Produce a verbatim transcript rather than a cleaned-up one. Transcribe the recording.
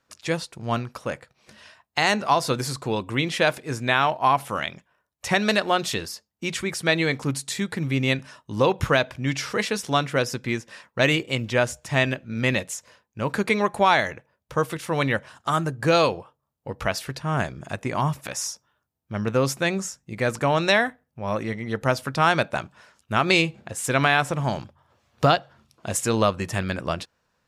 Just one click. And also, this is cool, Green Chef is now offering ten-minute lunches. Each week's menu includes two convenient, low-prep, nutritious lunch recipes ready in just ten minutes. No cooking required. Perfect for when you're on the go or pressed for time at the office. Remember those things? You guys going there? Well, you're, you're pressed for time at them. Not me. I sit on my ass at home. But I still love the ten-minute lunch.